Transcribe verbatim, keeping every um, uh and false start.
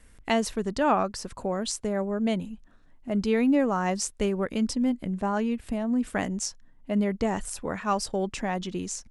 As for the dogs, of course, there were many, and during their lives they were intimate and valued family friends, and their deaths were household tragedies.